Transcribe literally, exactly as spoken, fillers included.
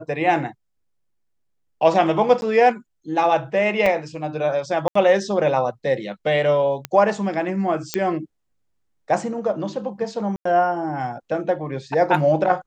bacteriana. O sea, me pongo a estudiar la bacteria de su naturaleza, o sea, me pongo a leer sobre la bacteria, pero ¿cuál es su mecanismo de acción? Casi nunca, no sé por qué eso no me da tanta curiosidad como otras